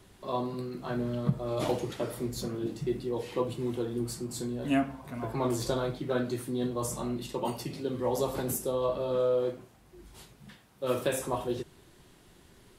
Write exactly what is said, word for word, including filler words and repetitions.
ähm, eine äh, Autotype-Funktionalität, die auch, glaube ich, nur unter Linux funktioniert. Ja, genau. Da kann man sich dann ein Keybind definieren, was an, ich glaube, am Titel im Browserfenster äh, äh, festmacht, welche